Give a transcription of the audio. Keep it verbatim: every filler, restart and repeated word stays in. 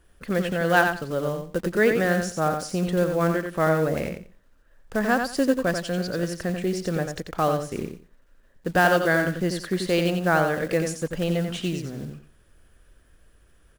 Commissioner laughed a little, but the great man's thoughts seemed to have wandered far away, perhaps to the questions of his country's domestic policy, the battleground of his crusading valor against the Panem cheeseman.